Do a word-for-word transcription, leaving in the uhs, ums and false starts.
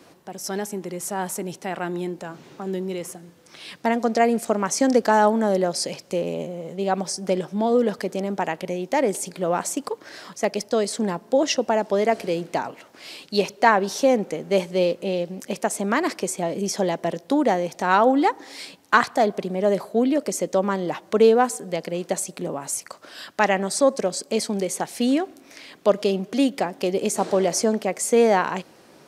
personas interesadas en esta herramienta cuando ingresan? Van a encontrar información de cada uno de los, este, digamos, de los módulos que tienen para acreditar el ciclo básico, o sea que esto es un apoyo para poder acreditarlo. Y está vigente desde eh, estas semanas que se hizo la apertura de esta aula hasta el primero de julio que se toman las pruebas de acredita ciclo básico. Para nosotros es un desafío porque implica que esa población que acceda a